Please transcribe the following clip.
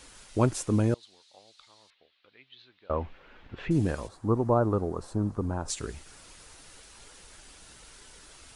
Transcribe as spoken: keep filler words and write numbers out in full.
Once the males were all-powerful, but ages ago, the females, little by little, assumed the mastery.